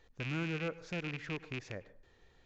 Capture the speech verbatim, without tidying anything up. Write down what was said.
The murderer suddenly shook his head.